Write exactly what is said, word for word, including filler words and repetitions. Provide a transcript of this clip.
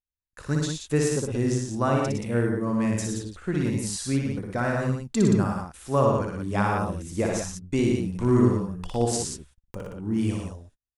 clenched fist of his, light and airy romances, pretty and sweet and beguiling, do not flow, but realities, yes, big, brutal, impulsive, but real.